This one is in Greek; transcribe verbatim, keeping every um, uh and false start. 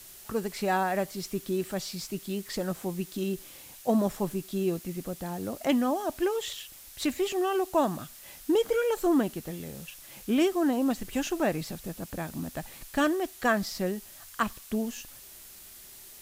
ακροδεξιά, ρατσιστική, φασιστική, ξενοφοβική, ομοφοβική, οτιδήποτε άλλο, ενώ απλώς ψηφίζουν άλλο κόμμα. Μην τρελαθούμε και τελείως. Λίγο να είμαστε πιο σοβαροί σε αυτά τα πράγματα. Κάνουμε cancel αυτούς